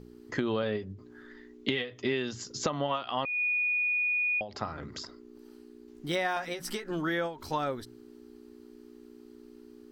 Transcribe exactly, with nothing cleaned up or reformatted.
Kool-Aid. It is somewhat on all times. Yeah, it's getting real close.